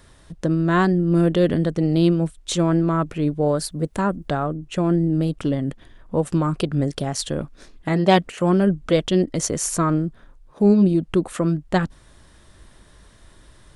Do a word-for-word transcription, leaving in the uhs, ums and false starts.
The man murdered under the name of John Marbury was, without doubt, John Maitland of Market Milcaster, and that Ronald Breton is his son, whom you took from that